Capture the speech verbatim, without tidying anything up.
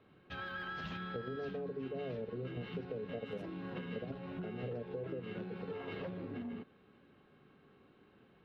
Con una mordida herria masuk elkartean, beraz, hamar bat orde miratuko.